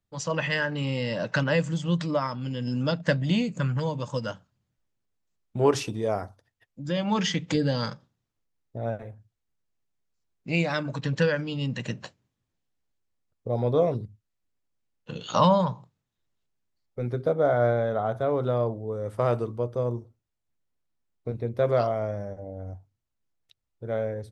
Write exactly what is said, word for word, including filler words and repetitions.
مصالح يعني، كان اي فلوس بتطلع من المكتب ليه كان هو بياخدها. مرشد يعني. زي مرشد كده. أيوة. ايه يا عم، كنت متابع مين انت كده؟ رمضان. اه. كنت متابع العتاولة وفهد البطل. كنت متابع آه،